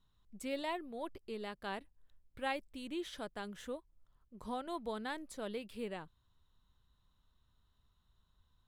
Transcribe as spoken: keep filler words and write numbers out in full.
জেলার মোট এলাকার প্রায় তিরিশ শতাংশ ঘন বনাঞ্চলে ঘেরা।